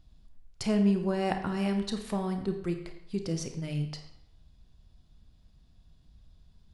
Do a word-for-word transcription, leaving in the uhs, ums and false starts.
Tell me where I am to find the brick you designate.